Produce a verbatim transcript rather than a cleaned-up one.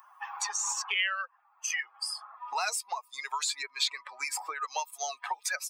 to scare Jews. Last month, University of Michigan police cleared a month-long protest